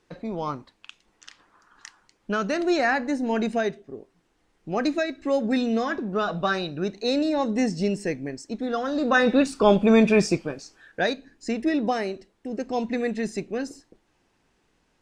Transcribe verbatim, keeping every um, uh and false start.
that we want. Now then we add this modified probe. Modified probe will not bind with any of these gene segments. It will only bind to its complementary sequence, right? So it will bind to the complementary sequence